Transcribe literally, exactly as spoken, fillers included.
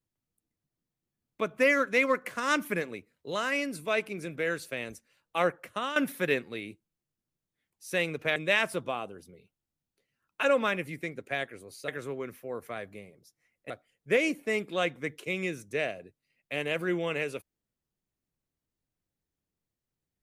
But they're, they were confidently, Lions, Vikings, and Bears fans are confidently saying the Packers, and that's what bothers me. I don't mind if you think the Packers will, Packers will win four or five games. They think like the king is dead and everyone has a